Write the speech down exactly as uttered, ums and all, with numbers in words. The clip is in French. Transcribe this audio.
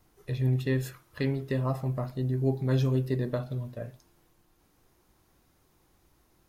Geneviève Primiterra font partie du groupe Majorité départementale.